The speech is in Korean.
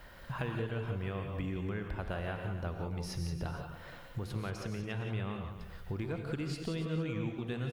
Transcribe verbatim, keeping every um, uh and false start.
할례를 하며 미움을 받아야 한다고 믿습니다. 무슨 말씀이냐 하면 우리가 그리스도인으로 요구되는